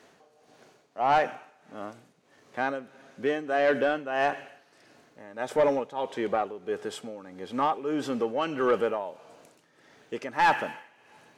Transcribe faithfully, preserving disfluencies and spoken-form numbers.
right? Uh, kind of been there, done that. And that's what I want to talk to you about a little bit this morning, is not losing the wonder of it all. It can happen.